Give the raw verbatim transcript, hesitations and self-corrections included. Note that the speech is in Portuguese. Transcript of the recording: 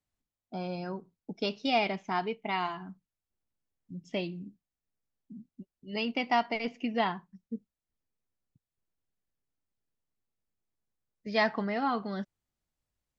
é, o, o que que era, sabe? Pra, não sei, nem tentar pesquisar. Já comeu alguma?